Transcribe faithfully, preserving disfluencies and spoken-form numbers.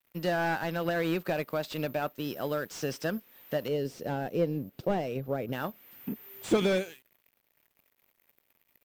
And, uh, I know, Larry, you've got a question about the alert system that is uh, in play right now. So the